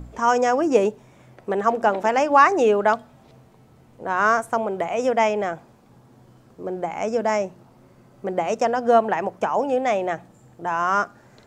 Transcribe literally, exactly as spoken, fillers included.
thôi nha quý vị. Mình không cần phải lấy quá nhiều đâu. Đó, xong mình để vô đây nè. Mình để vô đây. Mình để cho nó gom lại một chỗ như thế này nè. Đó.